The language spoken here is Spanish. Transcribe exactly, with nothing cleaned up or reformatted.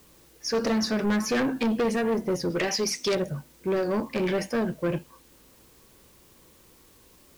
Su transformación empieza desde su brazo izquierdo, luego el resto del cuerpo.